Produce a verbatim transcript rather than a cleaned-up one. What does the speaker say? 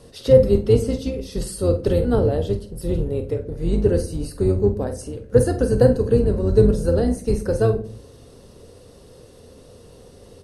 Ще дві тисячі шістсот три належить звільнити від російської окупації. Про це президент України Володимир Зеленський сказав